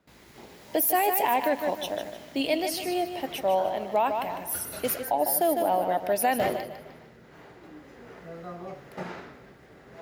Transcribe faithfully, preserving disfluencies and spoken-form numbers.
Besides agriculture, the industry of petrol and rock gas is also well represented.